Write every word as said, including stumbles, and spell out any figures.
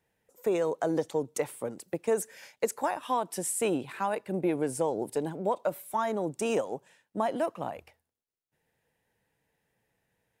feel a little different, because it's quite hard to see how it can be resolved and what a final deal might look like.